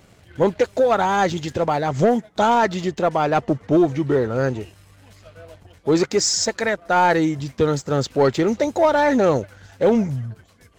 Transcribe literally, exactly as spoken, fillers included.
Vamos ter coragem de trabalhar, vontade de trabalhar pro povo de Uberlândia. Coisa que esse secretário aí de trans, transporte, ele não tem coragem não. É um